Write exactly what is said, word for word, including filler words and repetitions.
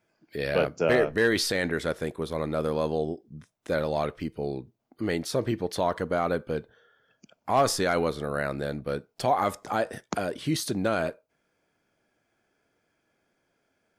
Yeah, but, uh, Barry Sanders, I think, was on another level that a lot of people, I mean, some people talk about it, but honestly, I wasn't around then. But talk, I've, I, uh, Houston Nutt,